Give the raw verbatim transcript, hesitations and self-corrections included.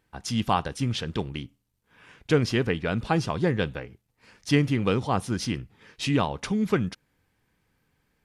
激发的精神动力。政协委员潘晓燕认为，坚定文化自信需要充分